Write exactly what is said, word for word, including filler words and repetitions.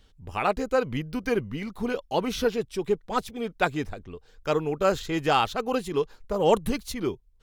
ভাড়াটে তার বিদ্যুতের বিল খুলে অবিশ্বাসের চোখে পাঁচ মিনিট তাকিয়ে থাকল, কারণ ওটা সে যা আশা করেছিল তার অর্ধেক ছিল!